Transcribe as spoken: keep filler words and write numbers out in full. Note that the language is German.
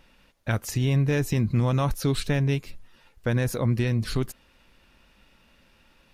Erziehende sind nur noch zuständig, wenn es um den Schutz